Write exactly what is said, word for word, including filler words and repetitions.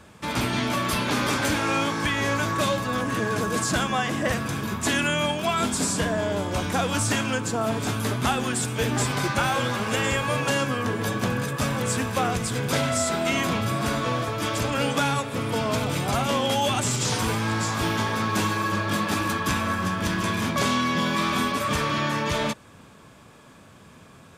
Turn my head, didn't want to stare, like I was hypnotized, but I was fixed without a name or memory. Too far to waste, even to move out before I was stripped.